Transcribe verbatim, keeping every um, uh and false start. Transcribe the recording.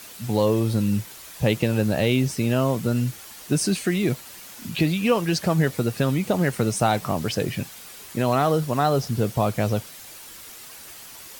blows and taking it in the A's, you know, then this is for you. Because you don't just come here for the film, you come here for the side conversation. You know, when I listen, when I listen to a podcast like